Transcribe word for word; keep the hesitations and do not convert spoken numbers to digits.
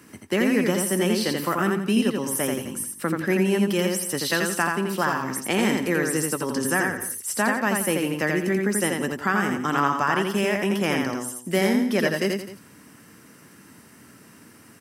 They're your destination for unbeatable savings, from premium gifts to show-stopping flowers and irresistible desserts. Start by saving thirty-three percent with Prime on all body care and candles. Then get a fifty...